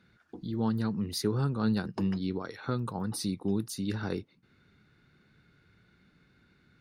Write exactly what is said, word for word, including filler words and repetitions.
以往有唔少香港人誤以為香港自古只係